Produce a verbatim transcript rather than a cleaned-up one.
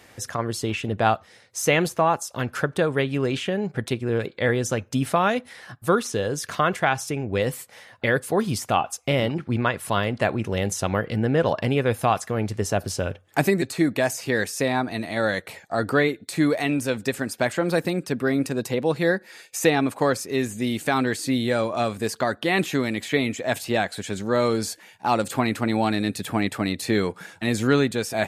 This conversation about Sam's thoughts on crypto regulation, particularly areas like DeFi, versus contrasting with Eric Voorhees' thoughts. And we might find that we land somewhere in the middle. Any other thoughts going to this episode? I think the two guests here, Sam and Eric, are great two ends of different spectrums, I think, to bring to the table here. Sam, of course, is the founder C E O of this gargantuan exchange, F T X, which has rose out of twenty twenty-one and into twenty twenty-two, and is really just a